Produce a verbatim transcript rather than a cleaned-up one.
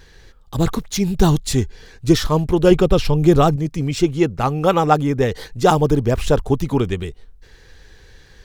আমার খুব চিন্তা হচ্ছে যে সাম্প্রদায়িকতার সঙ্গে রাজনীতি মিশে গিয়ে দাঙ্গা না লাগিয়ে দেয়, যা আমাদের ব্যবসার ক্ষতি করে দেবে।